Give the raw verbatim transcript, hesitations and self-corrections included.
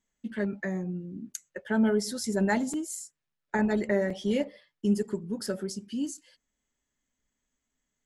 prim um, primary sources analysis anal uh, here in the cookbooks of recipes.